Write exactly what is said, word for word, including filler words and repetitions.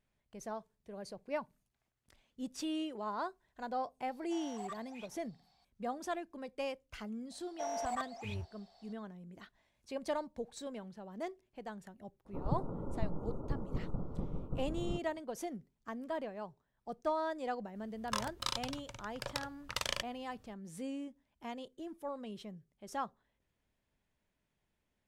그래서 들어갈 수 없고요. each와 하나 더 every라는 것은 명사를 꾸밀 때 단수 명사만 꾸미게끔 유명한 어입니다. 지금처럼 복수 명사와는 해당사항이 없고요. 사용 못합니다. any라는 것은 안 가려요. 어떠한 이라고 말만 된다면 any item, any items, any information 해서